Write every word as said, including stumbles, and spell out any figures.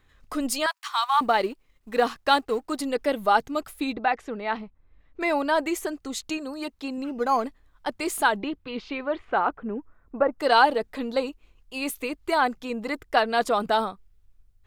ਖੁੰਝੀਆਂ ਥਾਵਾਂ ਬਾਰੇ ਗ੍ਰਾਹਕਾਂ ਤੋਂ ਕੁੱਝ ਨਕਰਵਾਤਮਕ ਫੀਡਬੈਕ ਸੁਣਿਆ ਹੈ। ਮੈਂ ਉਨ੍ਹਾਂ ਦੀ ਸੰਤੁਸ਼ਟੀ ਨੂੰ ਯਕੀਨੀ ਬਣਾਉਣ ਅਤੇ ਸਾਡੀ ਪੇਸ਼ੇਵਰ ਸਾਖ ਨੂੰ ਬਰਕਰਾਰ ਰੱਖਣ ਲਈ ਇਸ 'ਤੇ ਧਿਆਨ ਕੇਂਦਰਤ ਕਰਨਾ ਚਾਹੁੰਦਾ ਹਾਂ।